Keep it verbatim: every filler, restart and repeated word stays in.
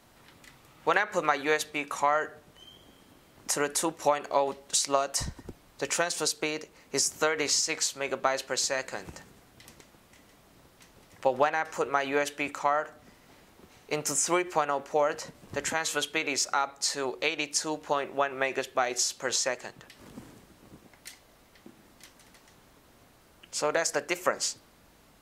When I put my U S B card to the two point oh slot, the transfer speed is thirty-six megabytes per second. But when I put my U S B card into three point oh port, the transfer speed is up to eighty-two point one megabytes per second. So that's the difference.